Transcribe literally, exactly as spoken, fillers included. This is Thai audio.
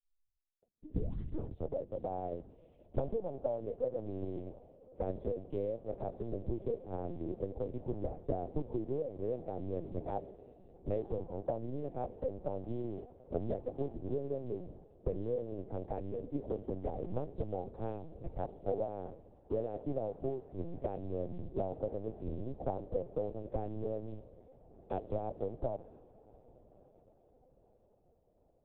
สบายๆทางที่ทางกองเนี่ยก็จะมีการเชิญเกสนะครับซึ่งเป็นผู้เชี่ยวชาญหรือเป็นคนที่คุณอยากจะพูดคุยด้วยเรื่องการเงินนะครับในส่วนของตอนนี้นะครับเป็นตอนที่ผมอยากจะพูดถึงเรื่องเรื่องหนึ่งเป็นเรื่องทางการเงินที่คนส่วนใหญ่มักจะมองข้ามนะครับเพราะว่าเวลาที่เราพูดถึงการเงินเราก็จะนึกถึงความเติบโตทางการเงินอัตราผลตอบ